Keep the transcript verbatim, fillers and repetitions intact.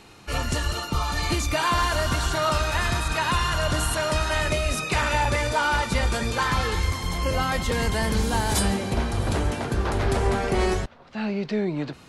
He's gotta be sure, and it's gotta be soon, and he's gotta be larger than life, larger than life. What the hell are you doing? You're